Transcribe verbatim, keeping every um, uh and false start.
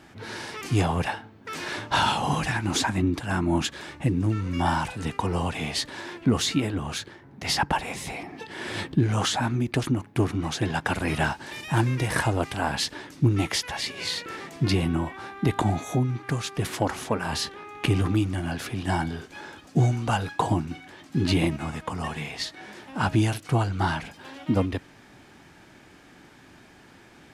Y ahora, ahora nos adentramos en un mar de colores. Los cielos desaparecen. Los ámbitos nocturnos en la carrera han dejado atrás un éxtasis lleno de conjuntos de fórfolas que iluminan al final un balcón lleno de colores, abierto al mar, donde